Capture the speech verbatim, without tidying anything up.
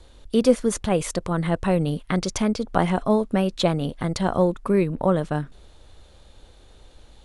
Edith was placed upon her pony and attended by her old maid Jenny and her old groom Oliver.